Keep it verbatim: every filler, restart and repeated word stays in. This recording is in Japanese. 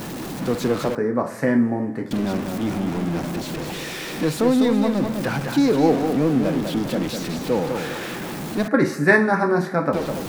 どちらかといえば専門的な日本語になってきて、でそういうものだけを読んだり聞いたりしてると、やっぱり自然な話し方を